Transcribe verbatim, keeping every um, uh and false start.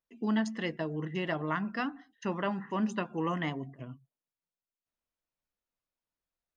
Una estreta gorgera blanca sobre un fons de color neutre.